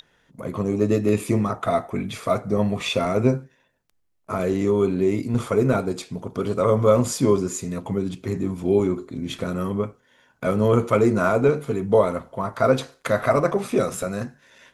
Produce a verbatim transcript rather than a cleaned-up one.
Aí quando eu de- desci o macaco, ele de fato deu uma murchada. Aí eu olhei e não falei nada, tipo, meu companheiro já tava ansioso, assim, né? Com medo de perder voo e eu- e os caramba. Aí eu não falei nada, falei, bora, com a cara de, com a cara da confiança, né?